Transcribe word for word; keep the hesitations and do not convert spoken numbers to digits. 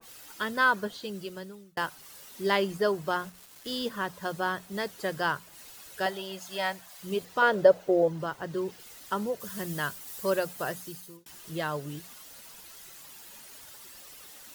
ꯑꯅꯥꯕꯁꯤꯡꯒꯤ ꯃꯅꯨꯡꯗ ꯂꯥꯏꯖꯧꯕ, ꯏ ꯍꯥꯊꯕ ꯅꯠꯇ꯭ꯔꯒ ꯀꯂꯦꯖꯤꯌꯟ ꯃꯤꯠꯄꯥꯟꯗ ꯄꯣꯝꯕ ꯑꯗꯨ ꯑꯃꯨꯛ ꯍꯟꯅ ꯊꯣꯔꯛꯄ ꯑꯁꯤꯁꯨ ꯌꯥꯎꯏ꯫